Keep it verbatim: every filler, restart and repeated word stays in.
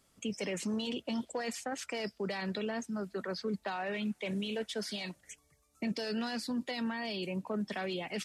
veintitrés mil encuestas que depurándolas nos dio un resultado de veinte mil ochocientos. Entonces no es un tema de ir en contravía, es